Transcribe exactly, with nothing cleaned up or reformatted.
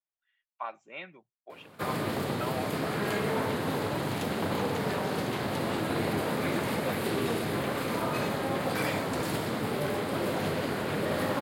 fazendo, poxa, tá não,